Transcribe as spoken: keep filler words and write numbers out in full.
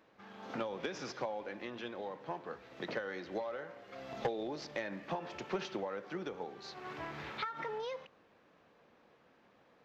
No, this is called an engine or a pumper. It carries water, hose, and pumps to push the water through the hose. How come you